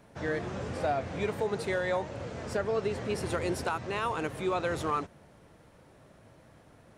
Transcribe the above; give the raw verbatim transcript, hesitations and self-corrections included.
It's a beautiful material. Several of these pieces are in stock now, and a few others are on